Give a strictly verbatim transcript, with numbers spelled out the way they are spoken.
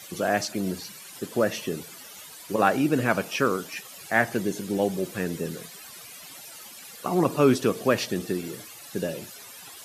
was asking this, the question, will I even have a church after this global pandemic? I want to pose to a question to you today.